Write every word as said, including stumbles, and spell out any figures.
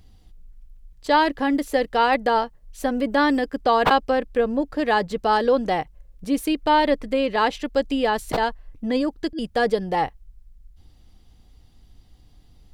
झारखंड सरकार दा संविधानक तौरा पर प्रमुख राज्यपाल होंदा ऐ, जिसी भारत दे राश्ट्रपति आसेआ नयुक्त कीता जंदा ऐ।